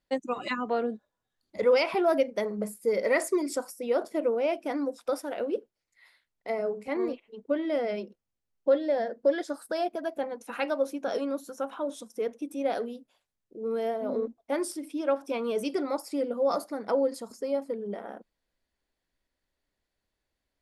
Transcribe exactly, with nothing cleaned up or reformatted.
كانت رائعة برضه. الرواية حلوة جدا، بس رسم الشخصيات في الرواية كان مختصر قوي. آه وكان مم. يعني كل كل كل شخصية كده كانت في حاجة بسيطة قوي، نص صفحة، والشخصيات كتيرة قوي. و- وما مم. كانش فيه ربط. يعني يزيد المصري اللي هو أصلا أول شخصية في ال-